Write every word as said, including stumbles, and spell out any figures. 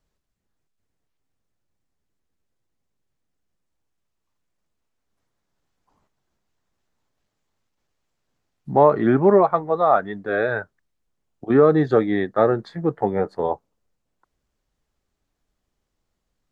뭐, 일부러 한 건 아닌데, 우연히 저기, 다른 친구 통해서,